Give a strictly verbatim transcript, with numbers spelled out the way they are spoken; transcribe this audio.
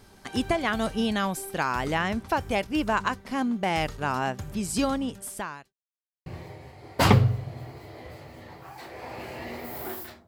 Italiano in Australia, infatti arriva a Canberra Visioni S A R.